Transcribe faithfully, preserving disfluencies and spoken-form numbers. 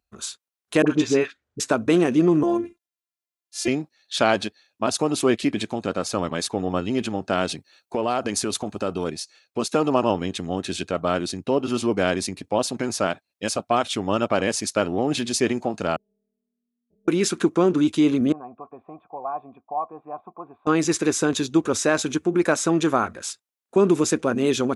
Quero dizer, está bem ali no nome. Sim, Chad, mas quando sua equipe de contratação é mais como uma linha de montagem, colada em seus computadores, postando manualmente montes de trabalhos em todos os lugares em que possam pensar, essa parte humana parece estar longe de ser encontrada. Por isso que o Panduik elimina a entorpecente colagem de cópias e as suposições estressantes do processo de publicação de vagas. Quando você planeja uma